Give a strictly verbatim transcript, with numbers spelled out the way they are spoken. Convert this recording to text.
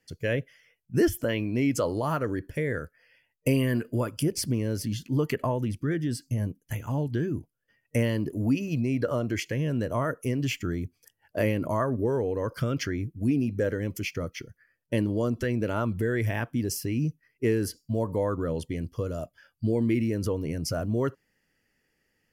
Okay. This thing needs a lot of repair. And what gets me is you look at all these bridges and they all do. And we need to understand that our industry and our world, our country, we need better infrastructure. And one thing that I'm very happy to see is more guardrails being put up, more medians on the inside, more